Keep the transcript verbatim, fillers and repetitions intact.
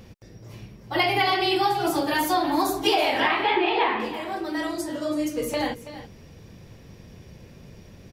Hola, ¿qué tal amigos? Nosotras somos Tierra Canela y queremos mandar un saludo muy especial a